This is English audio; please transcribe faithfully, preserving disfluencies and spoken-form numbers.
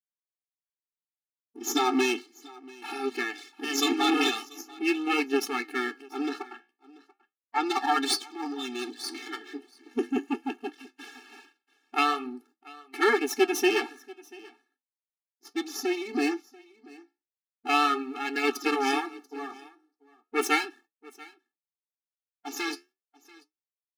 It's not me. It's not me. Okay. It's somebody else. You look just like her. I'm not. I'm the artist formerly named as Kurt. um, Kurt, it's good to see you. It's good to see you. It's good to see you, man. Um, I know it's been a while. What's that? What's that? I said.